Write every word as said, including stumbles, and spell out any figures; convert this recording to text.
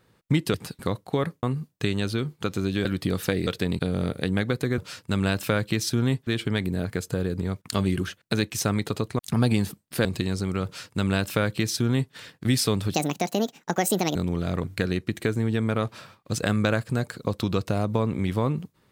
Mi történik akkor? Tényező, tehát ez egy elüti a fejét, történik egy megbeteged, nem lehet felkészülni, és hogy megint elkezd terjedni a, a vírus. Ez egy kiszámíthatatlan. Ha megint feltényezőmről nem lehet felkészülni, viszont, hogy ez megtörténik, akkor szinte megint a nulláról kell építkezni, ugye, mert a, az embereknek a tudatában mi van?